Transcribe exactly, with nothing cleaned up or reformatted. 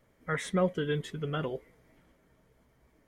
are smelted into the metal.